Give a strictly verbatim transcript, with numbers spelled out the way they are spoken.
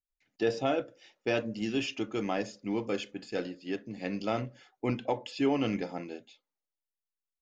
Deshalb werden diese Stücke meist nur bei spezialisierten Händlern und Auktionen gehandelt.